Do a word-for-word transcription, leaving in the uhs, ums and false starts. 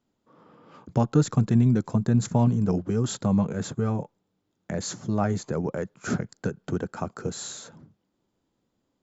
Bottles containing the contents found in the whale's stomach as well as flies that were attracted to the carcass